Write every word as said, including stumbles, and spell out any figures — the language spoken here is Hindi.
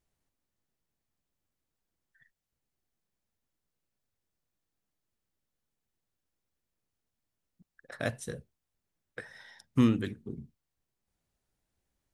अच्छा। हम्म, बिल्कुल।